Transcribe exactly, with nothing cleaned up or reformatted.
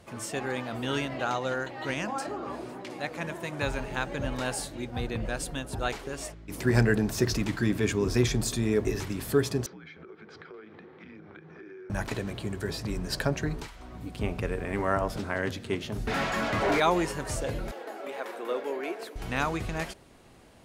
considering a million dollar grant. That kind of thing doesn't happen unless we've made investments like this. The three hundred sixty degree visualization studio is the first installation of its kind in an academic university in this country. You can't get it anywhere else in higher education. We always have said we have global reach. Now we can actually